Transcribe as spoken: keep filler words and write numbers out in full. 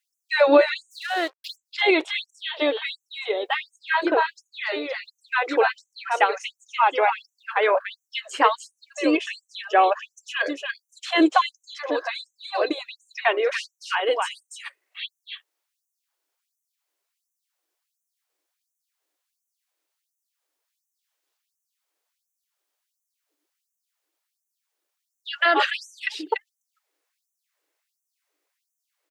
对，我也觉得这个这个这个可以理解，但是一般人一般除了相信计划之外，还有强精神，你知道吗？就是就是天造就是可以有力的，就感觉有来的境界。那